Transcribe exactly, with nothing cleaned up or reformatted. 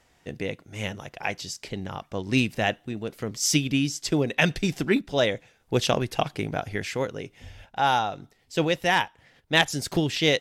and be like, man, like, I just cannot believe that we went from C Ds to an M P three player, which I'll be talking about here shortly. Um, so with that, Mattson's cool shit.